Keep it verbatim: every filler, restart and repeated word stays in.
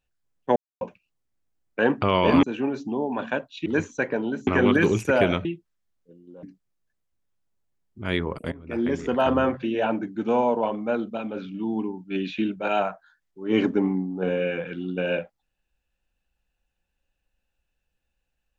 هو فاهم، اه لان جون سنو ما خدش لسه، كان لسه انا كان برضو قلت لسه كده. في ال- ايوه ايوه ده كان لسه حقيقي بقى فعلا. منفي عند الجدار، وعمال بقى مذلول وبيشيل بقى ويخدم آه، ال-